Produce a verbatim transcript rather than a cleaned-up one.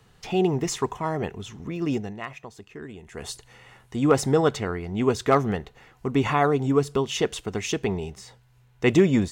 Obtaining this requirement was really in the national security interest. The U S military and U S government would be hiring U S-built ships for their shipping needs. They do use